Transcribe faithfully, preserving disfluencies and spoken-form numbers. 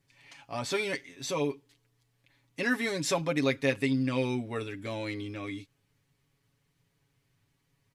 Uh, so, you know, so interviewing somebody like that, they know where they're going, you know, you,